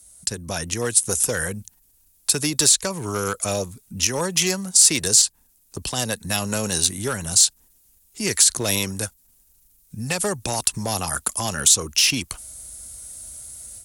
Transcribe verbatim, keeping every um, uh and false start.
by George the Third to the discoverer of Georgium Sidus, the planet now known as Uranus, he exclaimed, "Never bought monarch honor so cheap."